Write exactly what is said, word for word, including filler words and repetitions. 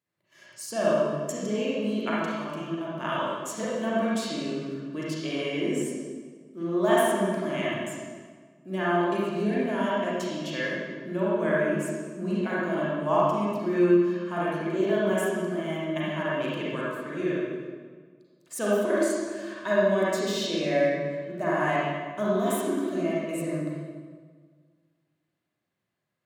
So, today we are talking about tip number two, which is lesson plans. Now, if you're not a teacher, no worries. We are going to walk you through how to create a lesson plan and how to make it work for you. So first, I want to share that a lesson plan is important.